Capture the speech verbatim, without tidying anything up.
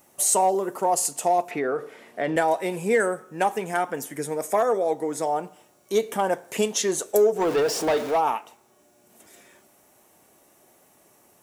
solid across the top here. And now in here, nothing happens because when the firewall goes on, it kind of pinches over this like that.